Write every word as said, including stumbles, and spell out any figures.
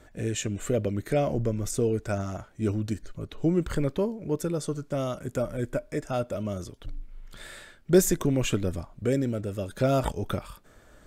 שמופיע במקרא או במסורת היהודית. זאת אומרת, הוא מבחינתו רוצה לעשות את, ה, את, ה, את, ה, את ההתאמה הזאת. בסיכומו של דבר, בין אם הדבר כך או כך.